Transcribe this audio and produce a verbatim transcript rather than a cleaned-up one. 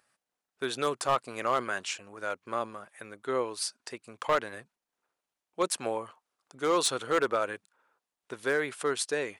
There's no talking in our mansion without Mama and the girls taking part in it. What's more, the girls had heard about it the very first day.